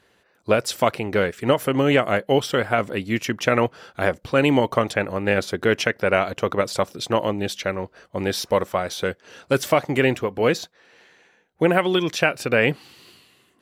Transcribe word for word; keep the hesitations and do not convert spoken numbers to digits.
Let's fucking go. If you're not familiar, I also have a YouTube channel. I have plenty more content on there, so go check that out. I talk about stuff that's not on this channel, on this Spotify. So let's fucking get into it, boys. We're going to have a little chat today